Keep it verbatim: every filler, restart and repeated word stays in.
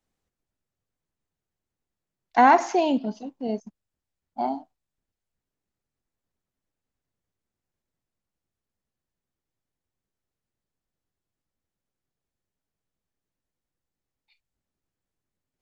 Ah, sim, com certeza. É.